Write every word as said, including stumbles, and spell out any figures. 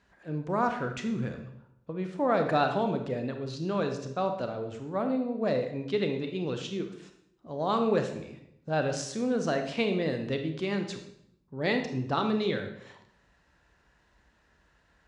and brought her to him. But before I got home again, it was noised about that I was running away and getting the English youth along with me, that as soon as I came in, they began to rant and domineer,